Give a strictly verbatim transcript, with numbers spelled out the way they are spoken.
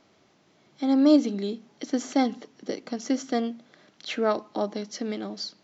And amazingly, it's a scent that's consistent throughout all their terminals.